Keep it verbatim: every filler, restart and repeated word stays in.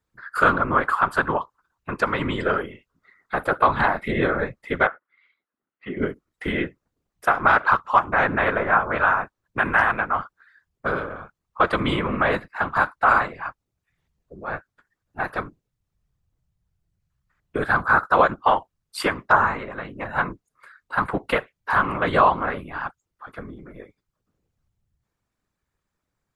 เครื่องอำนวยความสะดวกมันจะไม่มีเลยอาจจะต้องหาที่ที่แบบที่อื่นที่สามารถพักผ่อนได้ในระยะเวลานานๆนะเนาะเออพอจะมีมั้งไหมทางภาคใต้ครับผมว่าอาจจะหรือทางภาคตะวันออกเฉียงใต้อะไรอย่างเงี้ยทางทางภูเก็ตทางระยองอะไรอย่างเงี้ยครับพอจะมีไหม